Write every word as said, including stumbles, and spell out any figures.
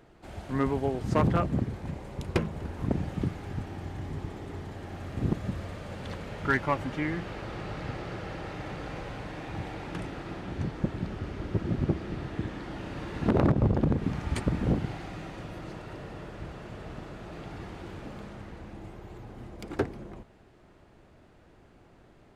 removable soft top. Gray cloth interior.